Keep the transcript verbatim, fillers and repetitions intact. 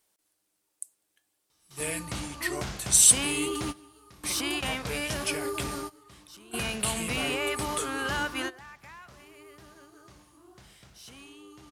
Then he dropped his spade, she ain't real. Jacket, she ain't gonna be able to love you like I will. She